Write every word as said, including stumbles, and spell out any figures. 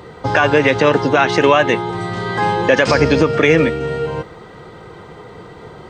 का ग, ज्याच्यावर तुझा आशीर्वाद आहे, ज्याच्या पाठी तुझं प्रेम आहे,